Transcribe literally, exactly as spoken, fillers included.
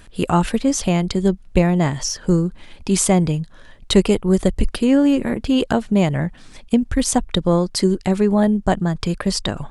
He offered his hand to the Baroness, who, descending, took it with a peculiarity of manner imperceptible to everyone but Monte Cristo.